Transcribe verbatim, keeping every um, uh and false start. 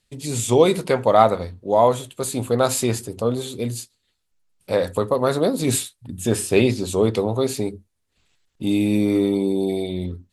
dezoito temporada, velho. O auge, tipo assim, foi na sexta. Então eles, eles é, foi pra mais ou menos isso. dezesseis, dezoito, alguma coisa assim. E